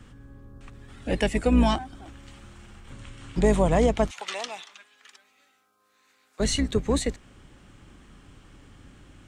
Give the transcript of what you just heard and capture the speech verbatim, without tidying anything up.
Euh, T'as fait comme moi. Ben voilà, il n'y a pas de problème. Voici le topo, c'est...